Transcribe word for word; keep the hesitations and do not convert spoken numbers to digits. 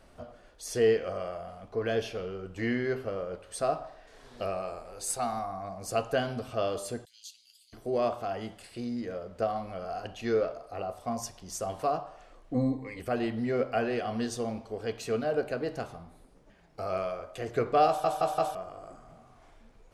C'est euh, un collège euh, dur, euh, tout ça, euh, sans atteindre euh, ce que Miroir a écrit euh, dans euh, Adieu à la France qui s'en va, où il valait mieux aller en maison correctionnelle qu'à Bétharran. Euh, quelque part,